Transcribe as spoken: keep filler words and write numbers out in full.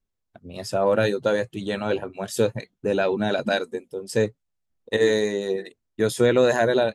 A mí a esa hora yo todavía estoy lleno del almuerzo de, de la una de la tarde, entonces eh, yo suelo dejar el, a-